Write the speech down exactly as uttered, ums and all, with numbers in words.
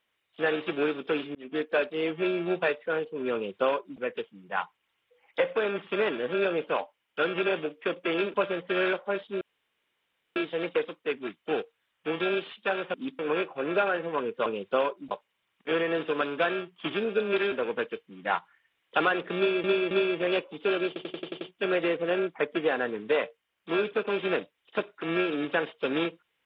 지난 이십오 일부터 이십육 일까지 회의 후 발표한 성명에서 밝혔습니다. 에프오엠씨는 성명에서 연준의 목표대인 이 퍼센트를 훨씬 인플레이션이 계속되고 있고 노동시장 이 상황이 건강한 상황에서 위원회는 조만간 기준금리를 한다고 밝혔습니다. 다만 금리 인상의 구체적인 시점에 대해서는 밝히지 않았는데 로이터 통신은 첫 금리 인상 시점이